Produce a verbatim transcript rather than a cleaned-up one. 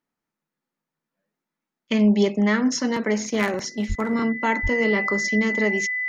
En Vietnam son apreciados y forman parte de la cocina tradicional.